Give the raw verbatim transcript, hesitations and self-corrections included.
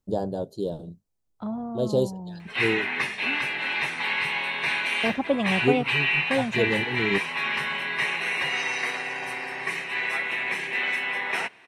ญาณดาวเทียมอ๋ไม่ใช่สัญอญาณคือเออถ้าเป็นอย่างนั้นก็ยุคยังที่ก็ยังใช้ดาวเทียมยังไม่มี